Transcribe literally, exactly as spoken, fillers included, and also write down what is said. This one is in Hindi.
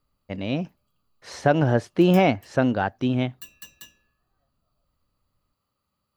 यानी संग हंसती हैं संग गाती हैं।